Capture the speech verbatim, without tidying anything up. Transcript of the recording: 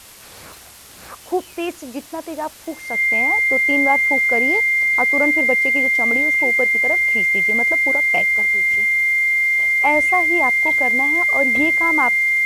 खूब तेज, जितना तेज आप फूंक सकते हैं तो तीन बार फूंक करिए और तुरंत फिर बच्चे की जो चमड़ी है उसको ऊपर की तरफ खींच दीजिए, मतलब पूरा पैक कर दीजिए। ऐसा ही आपको करना है और ये काम आप